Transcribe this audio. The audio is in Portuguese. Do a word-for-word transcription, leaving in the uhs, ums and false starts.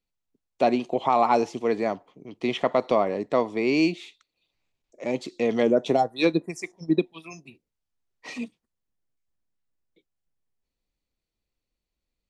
estaria encurralado, assim, por exemplo, não tem escapatória. Aí talvez é, anti- é melhor tirar a vida do que ser comida por zumbi.